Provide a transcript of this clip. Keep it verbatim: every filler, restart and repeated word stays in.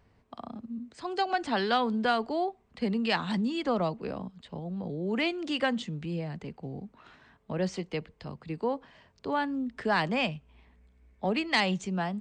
어 성적만 잘 나온다고 되는 게 아니더라고요. 정말 오랜 기간 준비해야 되고 어렸을 때부터. 그리고 또한 그 안에 어린 나이지만